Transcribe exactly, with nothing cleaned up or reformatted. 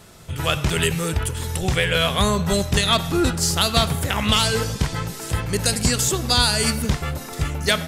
Droite de l'émeute, trouvez-leur un bon thérapeute, ça va faire mal. Metal Gear Survive, y'a